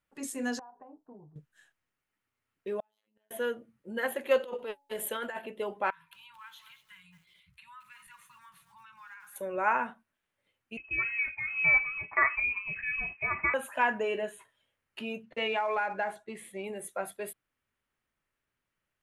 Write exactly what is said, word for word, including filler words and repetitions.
piscina já tem tudo. Eu acho que nessa, nessa que eu estou pensando, aqui tem o parquinho, eu acho que tem. Que uma vez eu fui uma comemoração lá e as cadeiras que tem ao lado das piscinas para as pessoas